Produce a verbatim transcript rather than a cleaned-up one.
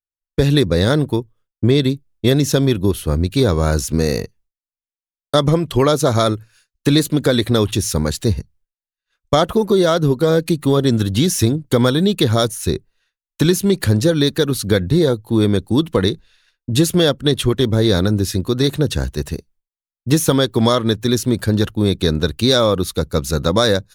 پہلے بیان کو میری یعنی سمیر گوسوامی کی آواز میں۔ اب ہم تھوڑا سا حال طلسم کا لکھنا اچت سمجھتے ہیں۔ پاٹھکوں کو یاد ہوگا کہ کنور اندرجیت سنگھ کملنی کے ہاتھ سے طلسمی کھنجر لے کر اس گڈھے یا کنویں میں کود پڑے جس میں اپنے چھوٹے بھائی آنند سنگھ کو دیکھنا چاہتے تھے۔ جس سمے کمار نے طلسمی کھنجر کنویں کے اندر کیا اور اس کا قبضہ دبایا